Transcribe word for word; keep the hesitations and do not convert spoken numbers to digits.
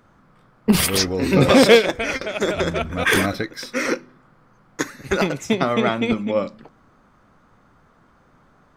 Very well done. Mathematics. That's how random work.